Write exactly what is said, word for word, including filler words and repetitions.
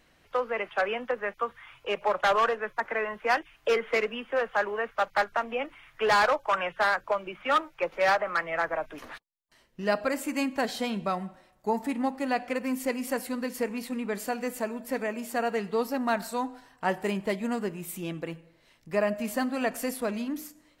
estos derechohabientes, de estos eh, portadores de esta credencial, el servicio de salud estatal también, claro, con esa condición que sea de manera gratuita. La presidenta Sheinbaum confirmó que la credencialización del Servicio Universal de Salud se realizará del dos de marzo al treinta y uno de diciembre, garantizando el acceso al I M S S